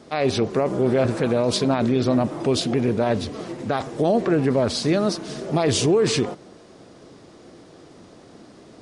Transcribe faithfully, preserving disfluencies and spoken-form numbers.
Mas o próprio governo federal sinaliza na possibilidade da compra de vacinas, mas hoje